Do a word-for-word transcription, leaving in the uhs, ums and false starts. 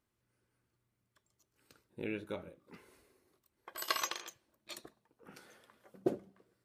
You just got it.